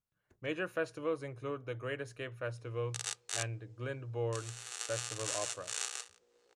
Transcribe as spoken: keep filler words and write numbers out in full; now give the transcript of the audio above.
Major festivals include the Great Escape Festival and Glyndebourne Festival Opera.